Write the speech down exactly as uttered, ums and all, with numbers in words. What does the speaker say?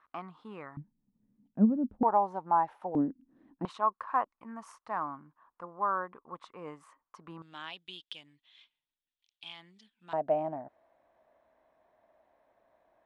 and here, over the portals of my fort, I shall cut in the stone the word which is to be my beacon and my banner.